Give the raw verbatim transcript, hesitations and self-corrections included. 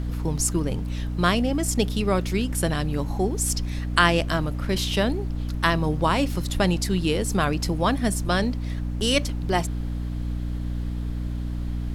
homeschooling. My name is Nikki Rodriguez and I'm your host. I am a Christian. I'm a wife of twenty-two years, married to one husband, eight blessed